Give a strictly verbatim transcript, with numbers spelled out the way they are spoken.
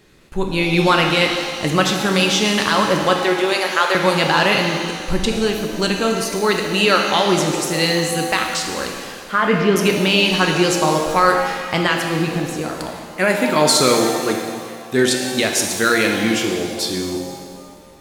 You, you want to get as much information out as what they're doing and how they're going about it, and particularly for Politico, the story that we are always interested in is the backstory. How do deals get made? How do deals fall apart? And that's where we come see our role. And I think also, like, there's, yes, it's very unusual to